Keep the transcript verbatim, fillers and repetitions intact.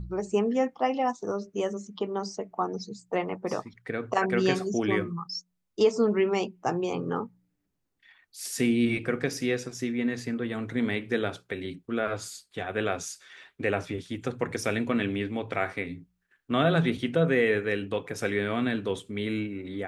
recién vi el tráiler hace dos días, así que no sé cuándo se estrene, pero Sí, creo, creo que es también es julio. un must. Y es un remake también, ¿no? Sí, creo que sí, esa sí viene siendo ya un remake de las películas, ya de las, de las viejitas, porque salen con el mismo traje. No de las viejitas de, del do que salió en el dos mil y